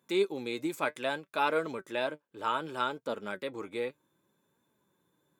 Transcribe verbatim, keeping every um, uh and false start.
ते उमेदी फाटल्यान कारण म्हटल्यार ल्हान ल्हान तरणाटे भुरगे